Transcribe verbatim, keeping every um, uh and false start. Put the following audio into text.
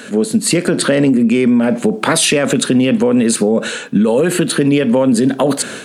wo es ein Zirkeltraining gegeben hat, wo Passschärfe trainiert worden ist, wo Läufe trainiert worden sind, auch